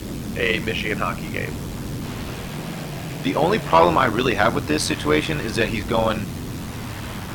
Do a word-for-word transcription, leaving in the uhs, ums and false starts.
a Michigan hockey game. The only problem I really have with this situation is that he's going